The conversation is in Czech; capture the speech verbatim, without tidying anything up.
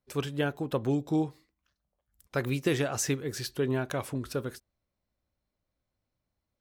tvořit nějakou tabulku, tak víte, že asi existuje nějaká funkce,